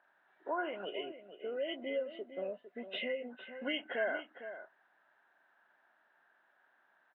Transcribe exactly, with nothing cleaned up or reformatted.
Finally, the radio signal became weaker.